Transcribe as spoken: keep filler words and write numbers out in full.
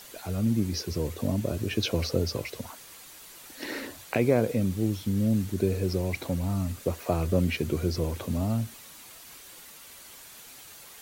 الان این دویست هزار تومان باید بشه چهارصد هزار تومان. اگر امروز نون بوده هزار تومان و فردا میشه دو هزار تومان،